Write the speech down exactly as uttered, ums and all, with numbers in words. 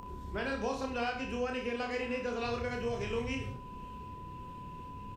मैंने बहुत समझाया कि जुआ नहीं खेलना, कह रही नहीं दस लाख रुपए का जुआ खेलूंगी।